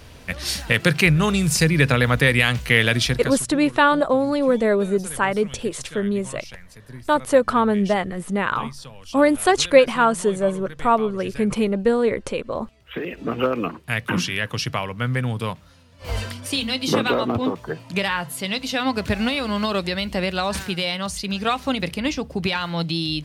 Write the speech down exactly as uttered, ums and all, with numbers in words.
Eh, perché non inserire tra le materie anche la ricerca? It was to be found only where there was a decided taste for music, not so common then as now, or in such great houses as would probably contain a billiard table. Sì, buongiorno. Eccoci, eccoci Paolo, benvenuto. Sì, noi dicevamo appunto, grazie, noi dicevamo che per noi è un onore ovviamente averla ospite ai nostri microfoni, perché noi ci occupiamo di